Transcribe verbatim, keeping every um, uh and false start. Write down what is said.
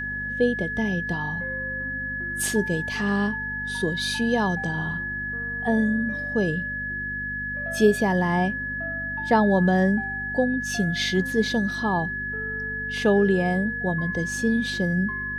微的带导，赐给他所需要的恩惠。接下来，让我们恭请十字圣号，收敛我们的心神，